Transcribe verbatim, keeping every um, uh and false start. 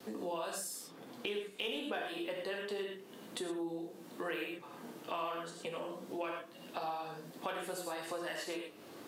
was if anybody attempted to rape, or you know what uh, Potiphar's wife was actually